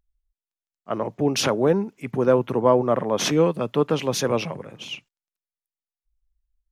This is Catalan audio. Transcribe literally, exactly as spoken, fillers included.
En el punt següent hi podeu trobar una relació de totes les seves obres.